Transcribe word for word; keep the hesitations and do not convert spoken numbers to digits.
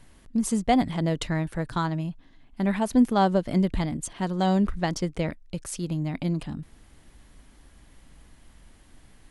Missus Bennet had no turn for economy, and her husband's love of independence had alone prevented their exceeding their income.